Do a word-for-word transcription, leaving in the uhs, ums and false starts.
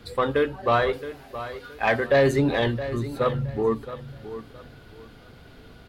It's funded by advertising and through sub board.